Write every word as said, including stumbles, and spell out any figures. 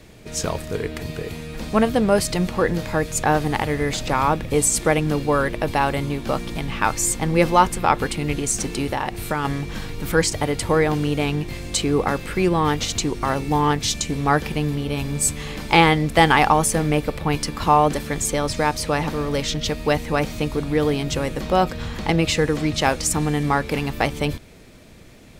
itself that it can be. One of the most important parts of an editor's job is spreading the word about a new book in-house, and we have lots of opportunities to do that, from the first editorial meeting to our pre-launch to our launch to marketing meetings. And then I also make a point to call different sales reps who I have a relationship with who I think would really enjoy the book. I make sure to reach out to someone in marketing if I think